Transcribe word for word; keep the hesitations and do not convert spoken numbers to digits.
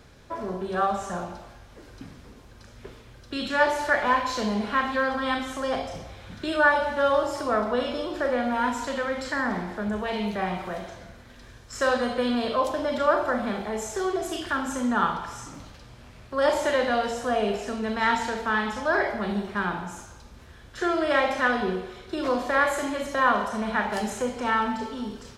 will be also. Be dressed for action and have your lamps lit. Be like those who are waiting for their master to return from the wedding banquet, so that they may open the door for him as soon as he comes and knocks. Blessed are those slaves whom the master finds alert when he comes. Truly I tell you, he will fasten his belt and have them sit down to eat.